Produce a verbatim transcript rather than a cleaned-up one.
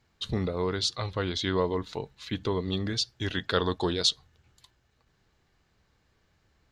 Los fundadores han fallecido Adolfo "Fito" Domínguez y Ricardo Collazo.